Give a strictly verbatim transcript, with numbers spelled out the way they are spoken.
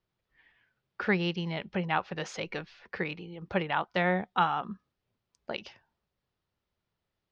creating it, putting out for the sake of creating and putting out there. Um, like